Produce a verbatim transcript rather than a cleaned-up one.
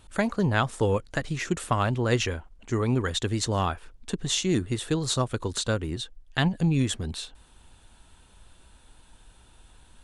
Franklin now thought that he should find leisure during the rest of his life to pursue his philosophical studies and amusements.